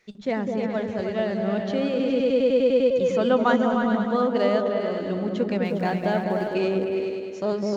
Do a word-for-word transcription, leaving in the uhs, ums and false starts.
Che, así por salir a la noche y solo más no, no puedo creer lo mucho que me encanta porque sos